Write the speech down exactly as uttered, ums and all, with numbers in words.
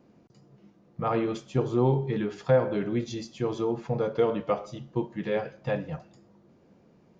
Mario Sturzo est le frère de Luigi Sturzo, fondateur du Parti populaire italien.